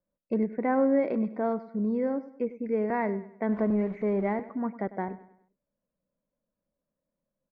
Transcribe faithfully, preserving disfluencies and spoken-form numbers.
El fraude en Estados Unidos es ilegal tanto a nivel federal como estatal.